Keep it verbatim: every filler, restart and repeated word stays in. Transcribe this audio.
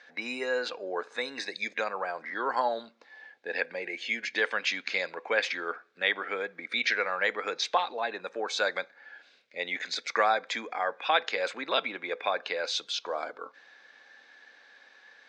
ideas or things that you've done around your home that have made a huge difference, you can request your neighborhood be featured in our Neighborhood Spotlight in the fourth segment, and you can subscribe to our podcast. We'd love you to be a podcast subscriber.